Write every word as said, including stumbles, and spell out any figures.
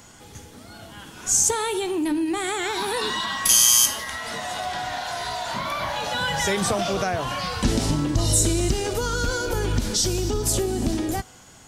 Sayang naman. Same song po tayo.